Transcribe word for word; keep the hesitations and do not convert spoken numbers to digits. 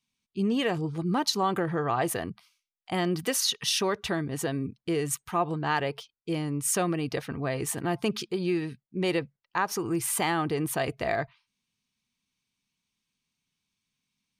you need a much longer horizon. And this short-termism is problematic in so many different ways. And I think you made an absolutely sound insight there.